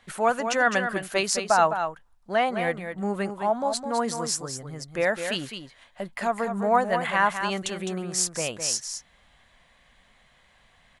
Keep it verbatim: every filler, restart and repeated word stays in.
Before the German could face about, Lanyard, moving almost noiselessly in his bare feet, had covered more than half the intervening space.